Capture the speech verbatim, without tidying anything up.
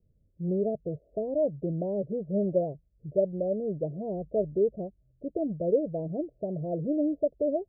मेरा तो सारा दिमाग ही घूम गया जब मैंने यहाँ आकर देखा कि तुम बड़े वाहन संभाल ही नहीं सकते हो।